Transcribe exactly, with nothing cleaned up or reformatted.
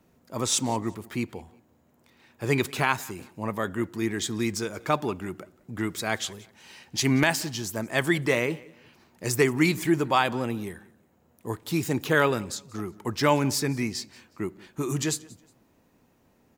of a small group of people. I think of Kathy, one of our group leaders who leads a couple of group groups actually. And she messages them every day as they read through the Bible in a year. Or Keith and Carolyn's group, or Joe and Cindy's group, who, who just